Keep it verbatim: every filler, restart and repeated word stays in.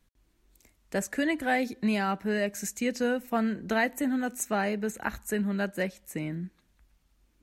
Das Königreich Neapel existierte von dreizehnhundertzwei bis achtzehnhundertsechzehn.